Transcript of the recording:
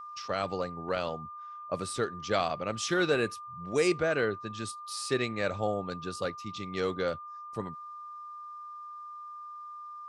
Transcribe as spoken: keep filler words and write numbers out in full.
traveling realm of a certain job. And I'm sure that it's way better than just sitting at home and just like teaching yoga from a